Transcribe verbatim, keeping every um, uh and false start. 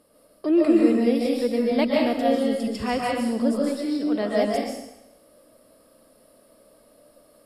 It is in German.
Ungewöhnlich für den Black Metal sind die teils humoristischen oder selbst